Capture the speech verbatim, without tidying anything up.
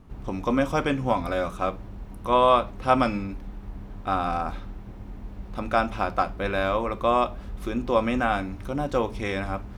ผมก็ไม่ค่อยเป็นห่วงอะไรหรอกครับก็ถ้ามันอ่าทำการผ่าตัดไปแล้วแล้วก็ฟื้นตัวไม่นานก็น่าจะโอเคนะครับ